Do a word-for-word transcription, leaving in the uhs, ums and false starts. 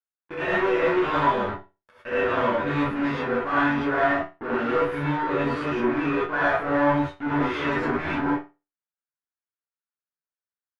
And, um, and, um, any information to find you at, whether you're through social media platforms, you want to share to people.